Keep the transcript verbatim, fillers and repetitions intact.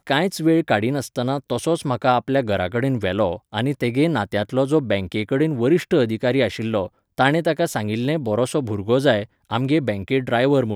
कांयच वेळ काडिनासतना तसोच म्हाका आपल्या घराकडेन व्हेलो आनी तेगे नात्यांतलो जो बँकेकडेन वरिश्ट अधिकारी आशिल्लो, ताणें ताका सांगिल्लें बरोसो भुरगो जाय, आमगे बँके ड्रायव्हर म्हूण.